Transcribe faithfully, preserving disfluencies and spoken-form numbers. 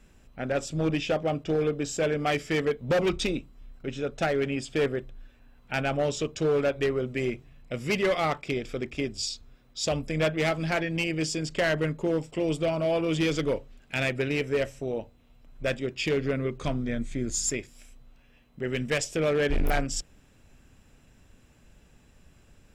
And that smoothie shop, I'm told, will be selling my favorite bubble tea, which is a Taiwanese favorite. And I'm also told that there will be a video arcade for the kids, something that we haven't had in Nevis since Caribbean Cove closed down all those years ago. And I believe, therefore, that your children will come there and feel safe. We've invested already in Lansing.